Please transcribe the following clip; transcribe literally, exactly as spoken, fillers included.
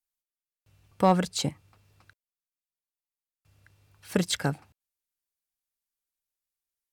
Povrće. Frčkav.